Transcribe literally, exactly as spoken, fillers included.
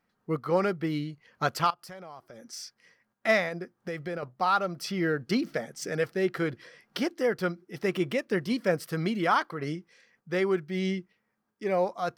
were going to be a top ten offense, and they've been a bottom tier defense. And if they could get their to, if they could get their defense to mediocrity, they would be, you know, a,